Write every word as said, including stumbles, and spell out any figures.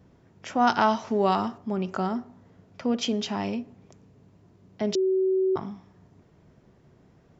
Chua Ah Huwa Monica, Toh Chin Chye, and